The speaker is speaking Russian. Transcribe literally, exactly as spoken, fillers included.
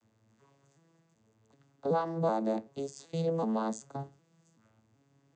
ламбада из фильма маска